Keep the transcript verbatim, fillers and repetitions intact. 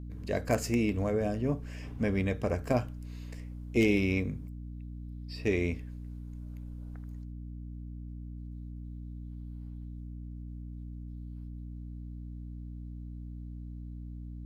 ya casi nueve años, me vine para acá. Y sí.